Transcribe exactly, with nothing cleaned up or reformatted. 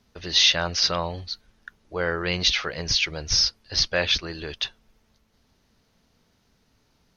of his chansons were arranged for instruments, especially lute.